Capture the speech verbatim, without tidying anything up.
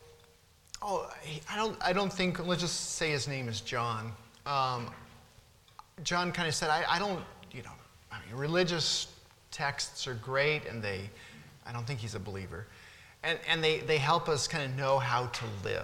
Oh, I don't, I don't think, let's just say his name is John. Um, John kind of said, I, I don't, you know, I mean, religious texts are great, and they, I don't think he's a believer. And, and they, they help us kind of know how to live.